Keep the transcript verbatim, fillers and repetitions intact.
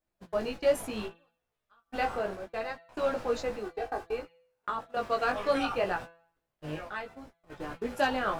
कंपनीचे सी आपल्या कर्मचाऱ्यांक चड पयशे दिवचे खातीर आपलो पगार कमी केला. हे आयकून म्हज्या बीट जालें हांव.